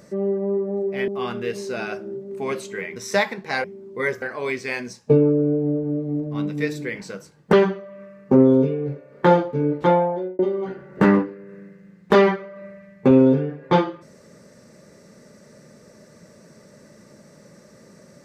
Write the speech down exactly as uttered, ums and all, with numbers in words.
and on this uh, fourth string. The second pattern, whereas there always ends on the fifth string, so it's